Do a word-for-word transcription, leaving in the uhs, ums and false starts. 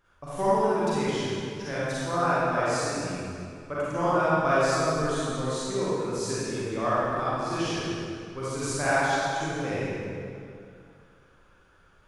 A formal invitation, transcribed by Sidney, but drawn up by some person more skilled than Sidney in the art of composition, was dispatched to Hay.